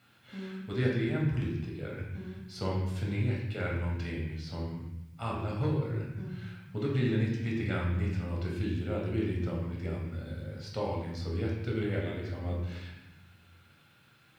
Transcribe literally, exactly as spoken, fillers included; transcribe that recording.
Mm. Och det är att det är en politiker mm. som förnekar någonting som alla hör. Mm. Och då blir det lite, lite grann nittonhundraåttiofyra, det blir lite, lite grann eh, Stalin-Sovjet över hela liksom att